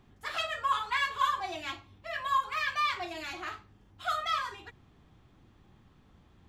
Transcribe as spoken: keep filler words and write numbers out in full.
จะให้มันมองหน้าพ่อมันยังไงให้มันมองหน้าแม่มันยังไงคะพ่อแม่มันมี